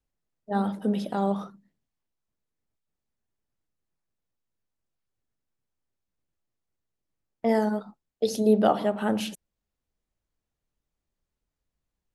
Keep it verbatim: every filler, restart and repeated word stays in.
Ja, für mich auch. Ja, ich liebe auch japanisches